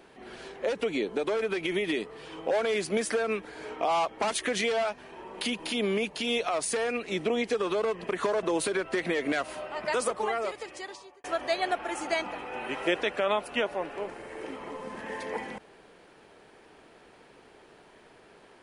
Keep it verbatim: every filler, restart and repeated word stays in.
Ето ги, да дойде да ги види. Он е измислен а, пачкаджия, Кики, Мики, Асен и другите да дойдат при хората да усетят техния гняв. А как да ще коментирате вчерашните твърдения на президента? Викнете канадския фантом.